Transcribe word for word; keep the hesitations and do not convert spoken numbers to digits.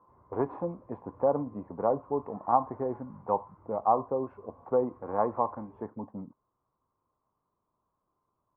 Ritsen is de term die gebruikt wordt om aan te geven dat de auto's op twee rijvakken zich moeten